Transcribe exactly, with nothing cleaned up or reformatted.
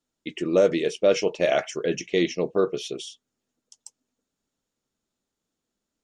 to levy a special tax for educational purposes.